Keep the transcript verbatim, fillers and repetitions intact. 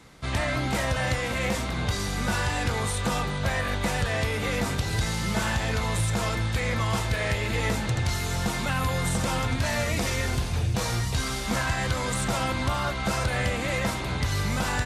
enkeleihin, mä en usko perkeleihin, mä en usko Timoteihin, mä uskon meihin, mä en usko moottoreihin.